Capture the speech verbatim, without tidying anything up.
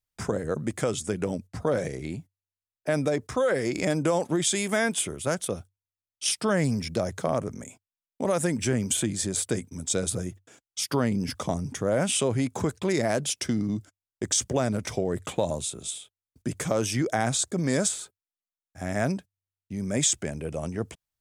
prayer because they don't pray, and they pray and don't receive answers. That's a strange dichotomy. Well, I think James sees his statements as a strange contrast, so he quickly adds two explanatory clauses. Because you ask amiss, and you may spend it on your